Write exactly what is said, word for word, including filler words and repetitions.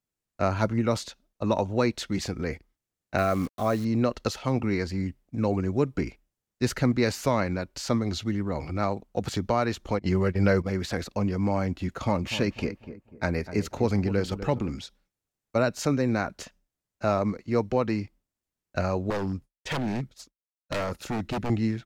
Uh, have you lost a lot of weight recently? Um, are you not as hungry as you normally would be? This can be a sign that something's really wrong. Now, obviously, by this point, you already know maybe something's on your mind, you can't shake it, and it is causing you loads of problems. But that's something that um, your body uh, will tell you uh, through giving you